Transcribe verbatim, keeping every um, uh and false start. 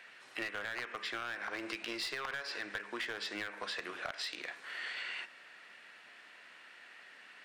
en el horario aproximado de las veinte y quince horas en perjuicio del señor José Luis García.